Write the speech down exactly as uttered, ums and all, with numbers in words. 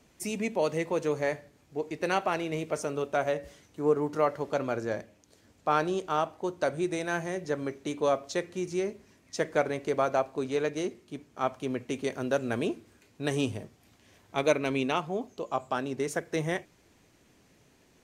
किसी भी पौधे को जो है वो इतना पानी नहीं पसंद होता है कि वो रूट रॉट होकर मर जाए। पानी आपको तभी देना है जब मिट्टी को आप चेक कीजिए, चेक करने के बाद आपको ये लगे कि आपकी मिट्टी के अंदर नमी नहीं है। अगर नमी ना हो तो आप पानी दे सकते हैं।